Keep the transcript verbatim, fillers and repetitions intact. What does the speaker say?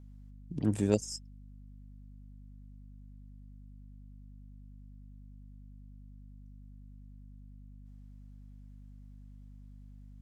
Wie was?